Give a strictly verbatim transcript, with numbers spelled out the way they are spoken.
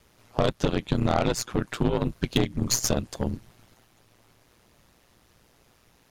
heute regionales Kultur- und Begegnungszentrum.